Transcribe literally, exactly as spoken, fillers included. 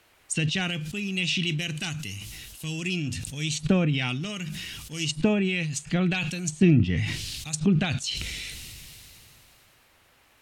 să ceară pâine și libertate, făurind o istorie a lor, o istorie scăldată în sânge. Ascultați!